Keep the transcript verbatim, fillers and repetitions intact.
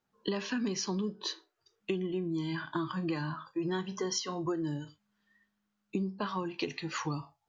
La femme est sans doute une lumière, un regard, une invitation au bonheur, une parole quelquefois.